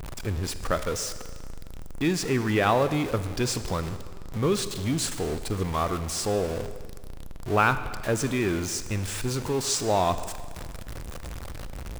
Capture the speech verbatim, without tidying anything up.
in his preface, is a reality of discipline most useful to the modern soul, lapped as it is in physical sloth.